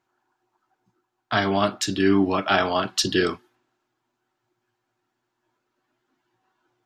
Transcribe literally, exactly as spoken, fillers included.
I want to do what I want to do.